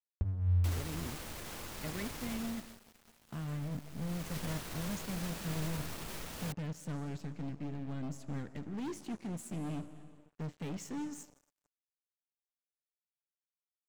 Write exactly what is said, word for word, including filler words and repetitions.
getting everything. Um, we need to have almost everything. The best sellers are going to be the ones where at least you can see the faces